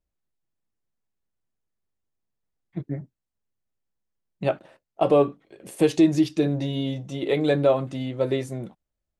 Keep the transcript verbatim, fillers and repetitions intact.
Okay. Ja, aber verstehen sich denn die, die Engländer und die Walesen